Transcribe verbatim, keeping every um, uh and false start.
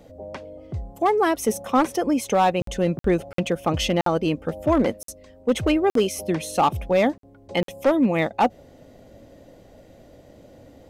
Formlabs is constantly striving to improve printer functionality and performance, which we release through software and firmware updates.